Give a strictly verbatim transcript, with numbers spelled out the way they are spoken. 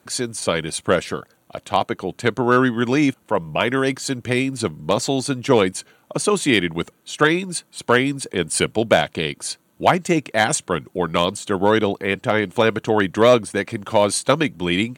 and sinus pressure, a topical temporary relief from minor aches and pains of muscles and joints associated with strains, sprains, and simple backaches. Why take aspirin or non-steroidal anti-inflammatory drugs that can cause stomach bleeding